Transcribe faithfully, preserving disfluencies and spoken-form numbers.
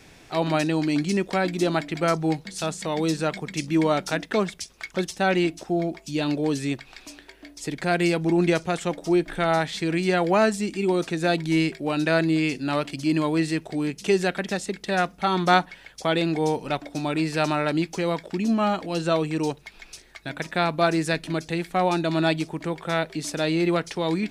au maeneo mengine kwa ajili ya matibabu sasa waweza kutibiwa katika hospitali kuu ya Ngozi. Serikali ya Burundi yapaswa kuweka sheria wazi ili wawekezaji wa ndani na wa kigeni waweze kuwekeza katika sekta ya pamba kwa lengo la kumaliza malalamiko ya wakulima wa zao hilo. Na katika habari za kimataifa, waandamanaji kutoka Israeli watoa wito